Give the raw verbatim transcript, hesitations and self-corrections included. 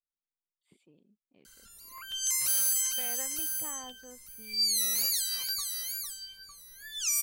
Sí, eso sí. Pero en mi caso sí,